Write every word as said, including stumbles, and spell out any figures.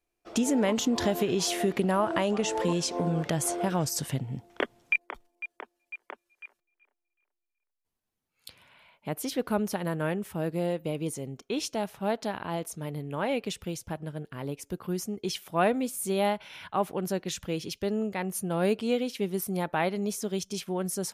Diese Menschen treffe ich für genau ein Gespräch, um das herauszufinden. Herzlich willkommen zu einer neuen Folge Wer wir sind. Ich darf heute als meine neue Gesprächspartnerin Alex begrüßen. Ich freue mich sehr auf unser Gespräch. Ich bin ganz neugierig. Wir wissen ja beide nicht so richtig, wo uns das